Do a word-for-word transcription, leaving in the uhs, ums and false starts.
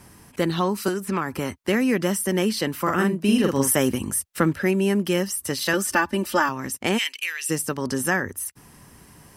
Then Whole Foods Market. They're your destination for unbeatable savings, from premium gifts to show-stopping flowers and irresistible desserts.